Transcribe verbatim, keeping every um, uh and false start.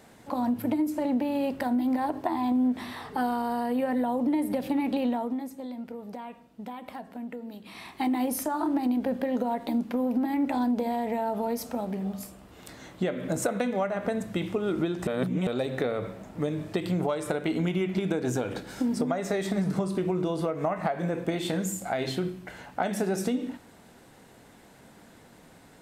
Confidence will be coming up, and uh, your loudness, definitely loudness will improve. That that happened to me, and I saw many people got improvement on their uh, voice problems. Yeah, sometimes what happens, people will think, uh, like uh, when taking voice therapy, immediately the result. Mm-hmm. So my suggestion is those people, those who are not having the patience, I should, I'm suggesting